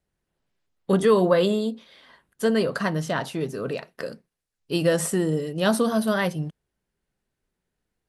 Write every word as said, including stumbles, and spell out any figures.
我觉得我唯一真的有看得下去的只有两个，一个是你要说它算爱情